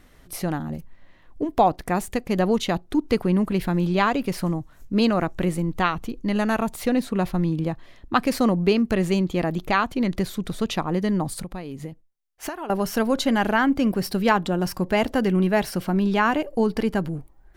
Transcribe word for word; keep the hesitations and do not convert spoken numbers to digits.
Un podcast che dà voce a tutti quei nuclei familiari che sono meno rappresentati nella narrazione sulla famiglia, ma che sono ben presenti e radicati nel tessuto sociale del nostro paese. Sarò la vostra voce narrante in questo viaggio alla scoperta dell'universo familiare oltre i tabù.